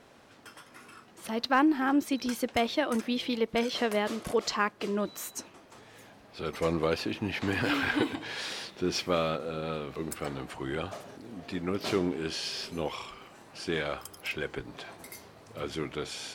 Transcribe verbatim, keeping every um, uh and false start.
Seit wann haben Sie diese Becher und wie viele Becher werden pro Tag genutzt? Seit wann weiß ich nicht mehr. Das war äh, irgendwann im Frühjahr. Die Nutzung ist noch sehr schleppend. Also das